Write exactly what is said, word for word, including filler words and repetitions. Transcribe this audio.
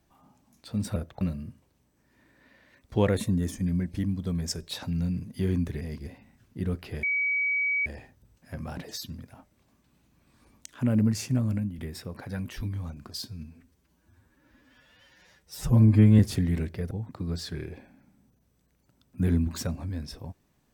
천사꾼은 부활하신 예수님을 빈 무덤에서 찾는 여인들에게 이렇게 말했습니다. 하나님을 신앙하는 일에서 가장 중요한 것은 성경의 진리를 깨닫고 그것을 늘 묵상하면서